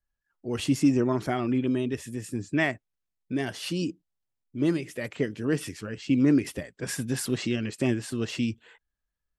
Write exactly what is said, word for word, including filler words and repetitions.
or she sees her mom say, I don't need a man, this is this and that. Now she mimics that characteristics, right? She mimics that. This is this is what she understands. This is what she